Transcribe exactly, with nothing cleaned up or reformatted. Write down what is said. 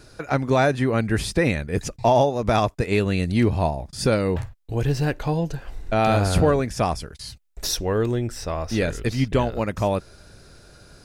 I'm glad you understand. It's all about the alien U-Haul. So, what is that called? Uh, uh, swirling saucers. Swirling saucers. Yes. If you don't yes. want to call it